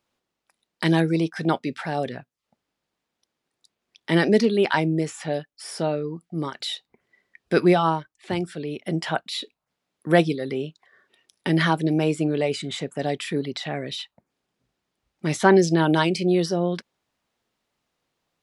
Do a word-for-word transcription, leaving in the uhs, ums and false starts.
And I really could not be prouder. And admittedly, I miss her so much. But we are, thankfully, in touch regularly and have an amazing relationship that I truly cherish. My son is now nineteen years old.